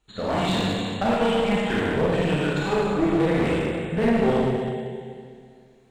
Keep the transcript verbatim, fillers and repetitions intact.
Selection. I will capture the motion of the top group area. Then we'll